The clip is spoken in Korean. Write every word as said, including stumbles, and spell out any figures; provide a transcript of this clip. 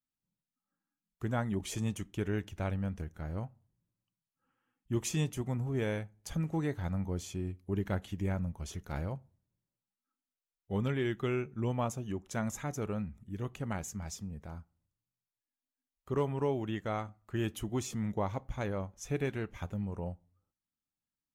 그냥 육신이 죽기를 기다리면 될까요? 육신이 죽은 후에 천국에 가는 것이 우리가 기대하는 것일까요? 오늘 읽을 로마서 육 장 사 절은 이렇게 말씀하십니다. 그러므로 우리가 그의 죽으심과 합하여 세례를 받음으로